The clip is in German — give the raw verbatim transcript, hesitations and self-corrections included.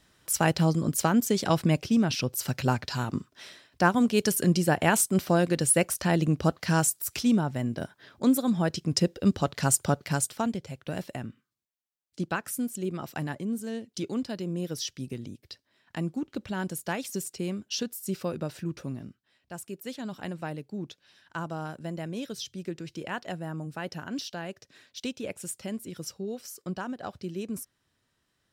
zwanzig zwanzig auf mehr Klimaschutz verklagt haben. Darum geht es in dieser ersten Folge des sechsteiligen Podcasts Klimawende, unserem heutigen Tipp im Podcast-Podcast von Detektor F M. Die Baxens leben auf einer Insel, die unter dem Meeresspiegel liegt. Ein gut geplantes Deichsystem schützt sie vor Überflutungen. Das geht sicher noch eine Weile gut, aber wenn der Meeresspiegel durch die Erderwärmung weiter ansteigt, steht die Existenz ihres Hofs und damit auch die Lebens